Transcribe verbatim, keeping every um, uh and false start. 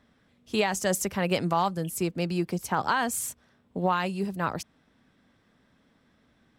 he asked us to kind of get involved and see if maybe you could tell us why you have not received.